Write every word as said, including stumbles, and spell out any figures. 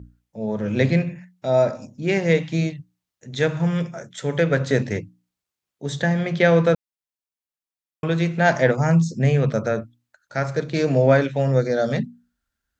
और लेकिन अ, ये है कि जब हम अ, छोटे बच्चे थे, उस टाइम में क्या होता टेक्नोलॉजी इतना एडवांस नहीं होता था, खास करके मोबाइल फ़ोन वगैरह में।